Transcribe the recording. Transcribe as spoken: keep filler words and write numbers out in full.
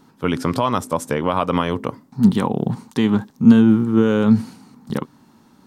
för att liksom ta nästa steg, vad hade man gjort då? Ja, det är nu... Eh, ja.